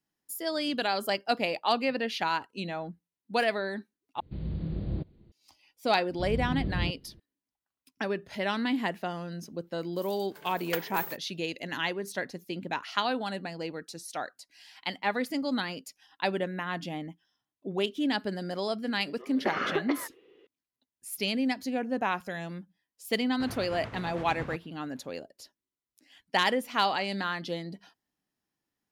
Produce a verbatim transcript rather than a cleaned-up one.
silly, but I was like, okay, I'll give it a shot, you know, whatever. So I would lay down at night. I would put on my headphones with the little audio track that she gave, and I would start to think about how I wanted my labor to start. And every single night, I would imagine waking up in the middle of the night with contractions, standing up to go to the bathroom, sitting on the toilet, and my water breaking on the toilet. That is how I imagined